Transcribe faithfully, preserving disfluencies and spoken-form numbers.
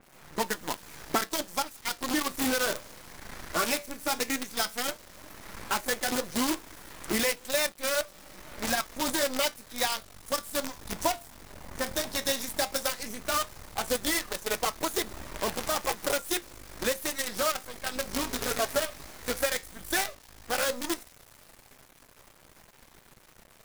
concrètement. Par contre, Valls a commis aussi une erreur. En expulsant de Grévis Lafin, à cinquante-neuf jours, il est clair qu'il a posé un acte qui a forcément, qui force certains qui étaient jusqu'à présent hésitants à se dire, mais ce n'est pas possible. On ne peut pas, par principe, laisser les gens à cinquante-neuf jours de Grévis Lafin se faire expulser par un ministre.